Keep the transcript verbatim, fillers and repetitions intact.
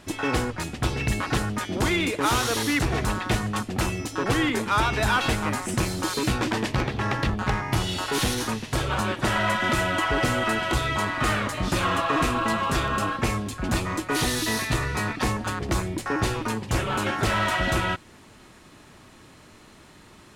We are the people. We are the Africans.